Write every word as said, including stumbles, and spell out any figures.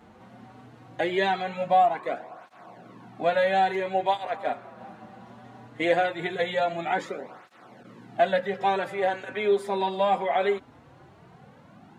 أياما مباركة وليالي مباركة هي هذه الأيام العشر التي قال فيها النبي صلى الله عليه